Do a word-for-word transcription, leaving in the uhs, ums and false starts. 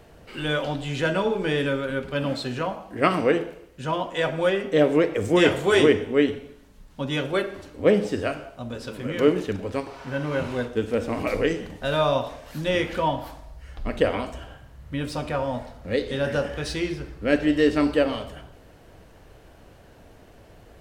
Le, on dit Jeannot, mais le, le prénom c'est Jean. Jean, oui. Jean Hervouet. Hervouet, oui. Oui, oui. On dit Hervouet? Oui, c'est ça. Ah ben ça fait mieux. Oui, oui, c'est breton. Jeannot Hervouet. De toute façon, oui. Alors, né quand? En quarante. mille neuf cent quarante. Oui. Et la date précise? vingt-huit décembre quarante.